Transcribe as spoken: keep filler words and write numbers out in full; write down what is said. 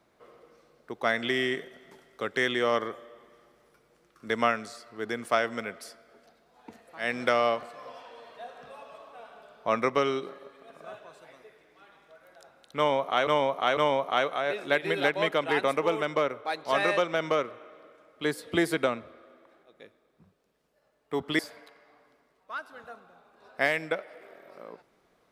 to kindly curtail your demands within five minutes. And uh, Honorable, no, I know, I know, I, I let me let me complete. Honorable member, honorable member, please, please sit down. Okay. To please. And uh,